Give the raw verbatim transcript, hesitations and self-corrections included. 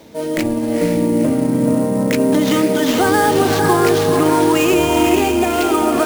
Juntos vamos construir nova